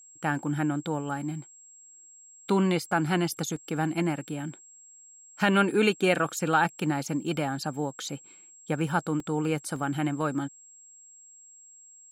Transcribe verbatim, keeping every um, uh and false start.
mitään, kun hän on tuollainen. Tunnistan hänestä sykkivän energian. Hän on ylikierroksilla äkkinäisen ideansa vuoksi, ja viha tuntuu lietsovan hänen voimansa.